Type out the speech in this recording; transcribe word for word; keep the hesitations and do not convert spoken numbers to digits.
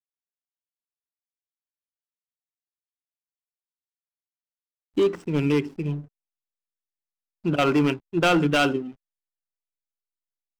एक सेकंड एक सेकंड। डाल दी मैंने, डाल दी डाल दी मैंने।